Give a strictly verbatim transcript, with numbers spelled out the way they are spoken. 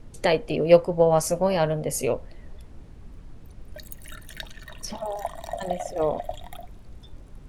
きたいっていう欲望はすごいあるんですよ。そうなんですよ。